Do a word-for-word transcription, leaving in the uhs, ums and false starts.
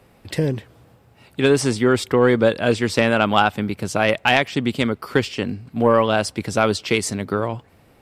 Attend. You know, this is your story, but as you're saying that, I'm laughing because I, I actually became a Christian, more or less, because I was chasing a girl.